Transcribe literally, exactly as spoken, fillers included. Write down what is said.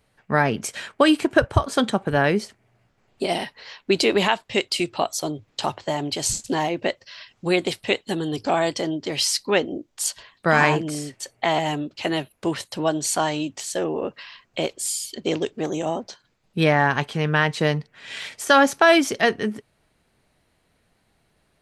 Right. Well, you could put pots on top of those. Yeah, we do. We have put two pots on top of them just now, but where they've put them in the garden, they're squint, right, and um, kind of both to one side, so it's they look really odd. Yeah, I can imagine. So I suppose uh,